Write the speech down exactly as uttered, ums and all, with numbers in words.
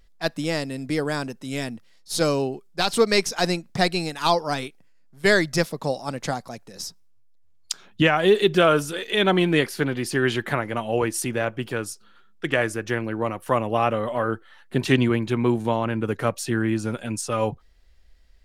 at the end and be around at the end. So that's what makes, I think, pegging an outright very difficult on a track like this. Yeah, it, it does. And I mean, the Xfinity Series, you're kind of going to always see that because the guys that generally run up front a lot are, are continuing to move on into the Cup Series. And, and so